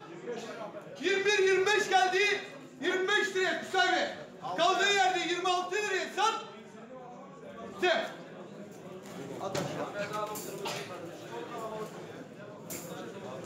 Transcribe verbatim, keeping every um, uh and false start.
yirmi bir yirmi beş geldi. yirmi beş liraya Kusay Bey. Kaldığı yerde yirmi altı liraya sat. Sen. At aşağı.